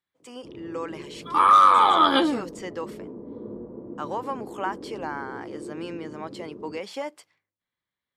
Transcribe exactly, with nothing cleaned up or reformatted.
לא להשקיע, זה משהו יוצא דופן. הרוב המוחלט של היזמים, יזמות שאני פוגשת,